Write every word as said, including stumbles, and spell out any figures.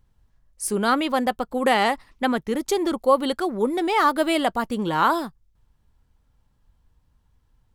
Tsunami வந்தப்ப கூட நம்ம திருச்செந்தூர் கோவிலுக்கு ஒண்ணுமே ஆகவே இல்ல பாத்தீங்களா!